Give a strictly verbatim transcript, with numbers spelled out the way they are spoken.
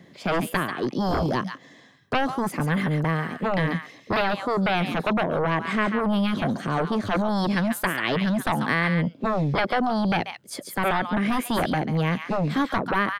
ใช้สายอีอ่ะก็คือสามารถทำได้นะแล้วคือแบรนด์เขาก็บอกเลยว่าถ้าพูดง่ายๆของเขาที่เขามีทั้งสายทั้งสองอันแล้วก็มีแบบสล็อตมาให้เสียบแบบนี้เท่ากับว่า